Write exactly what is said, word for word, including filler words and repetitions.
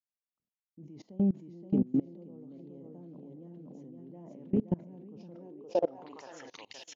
Diseinu thinking metodologietan oinarritzen dira herritarrak oso aplikatzen.